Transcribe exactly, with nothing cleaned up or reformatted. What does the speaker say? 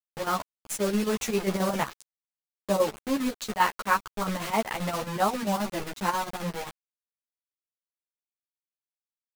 Well, cellular treated ill enough. So food hits you that crack on the head, I know no more than a child unborn.